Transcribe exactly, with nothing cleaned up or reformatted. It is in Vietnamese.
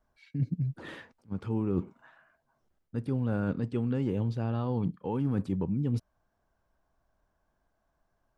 Mà thu được, nói chung là nói chung nếu vậy không sao đâu. Ủa nhưng mà chị bẩm trong